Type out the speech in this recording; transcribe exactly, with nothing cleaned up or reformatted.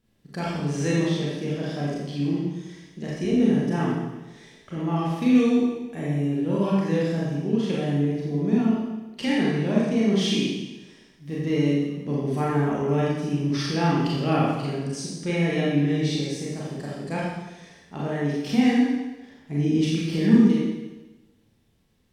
ככה וזה מה שיבטיח לך את הקיום, אלא תהיה בן אדם. כלומר, אפילו לא רק דרך הדיבור של האמת, הוא אומר, כן, אני לא הייתי אנושי, ובמובן, או לא הייתי מושלם כרב, כן, המצופה היה ממני שיעשה כך וכך וכך, אבל אני כן, אני יש בי כנות,